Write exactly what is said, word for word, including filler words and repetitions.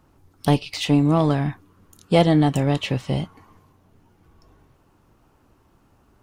Like Extreme Roller, yet another retrofit.